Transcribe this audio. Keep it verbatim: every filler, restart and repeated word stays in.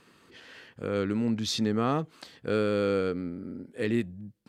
Euh, le monde du cinéma, euh, elle est